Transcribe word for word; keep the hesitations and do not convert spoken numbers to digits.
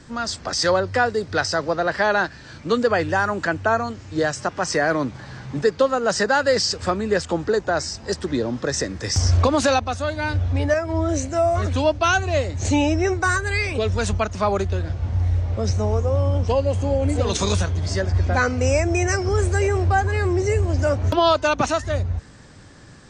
Paseo Alcalde y Plaza Guadalajara, donde bailaron, cantaron y hasta pasearon. De todas las edades, familias completas estuvieron presentes. ¿Cómo se la pasó, oiga? Mira, gusto. ¿Estuvo padre? Sí, bien padre. ¿Cuál fue su parte favorita, oiga? Pues todos. ¿Todo estuvo bonito? Sí. ¿Los fuegos artificiales qué tal? También, bien a gusto y un padre, a mí sí gustó. ¿Cómo te la pasaste?